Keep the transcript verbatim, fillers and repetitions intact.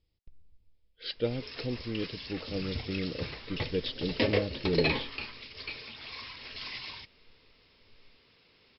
Stark komprimierte Programme klingen oft gequetscht und unnatürlich.